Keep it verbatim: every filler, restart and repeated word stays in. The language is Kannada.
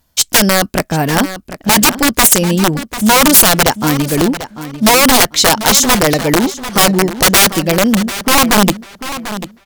ನ ಪ್ರಕಾರ ರಜಪೂತ ಸೇನೆಯು ಮೂರು ಸಾವಿರ ಆನೆಗಳು, ಮೂರು ಲಕ್ಷ ಅಶ್ವದಳಗಳು ಹಾಗೂ ಪದಾತಿಗಳನ್ನು ಒಳಗೊಂಡಿತ್ತು.